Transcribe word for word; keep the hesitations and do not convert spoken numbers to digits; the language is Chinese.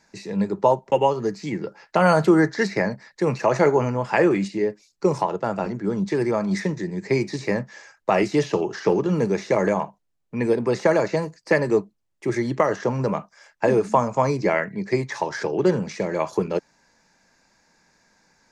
那个包包包子的剂子。当然了，就是之前这种调馅的过程中，还有一些更好的办法。你比如你这个地方，你甚至你可以之前把一些熟熟的那个馅料，那个不馅料先在那个就是一半生的嘛，还有放放一点儿，你可以炒熟的那种馅料混到。